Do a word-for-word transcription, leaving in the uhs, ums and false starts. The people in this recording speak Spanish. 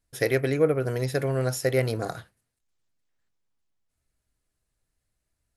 serie o película, pero también hicieron una serie animada.